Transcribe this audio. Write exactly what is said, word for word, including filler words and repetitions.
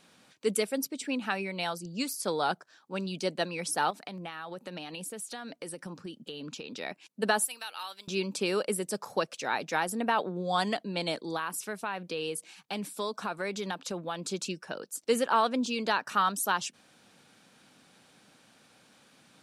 The difference between how your nails used to look when you did them yourself and now with the Mani system is a complete game changer. The best thing about Olive and June too is it's a quick dry. Dries in about one minute, lasts for five days, and full coverage in up to one to two coats. Visit olive and june dot com slash